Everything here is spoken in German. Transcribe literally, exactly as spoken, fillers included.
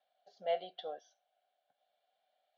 Mellitus.